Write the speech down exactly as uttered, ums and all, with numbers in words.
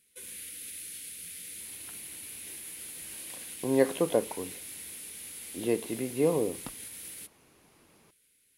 У меня кто такой? Я тебе делаю?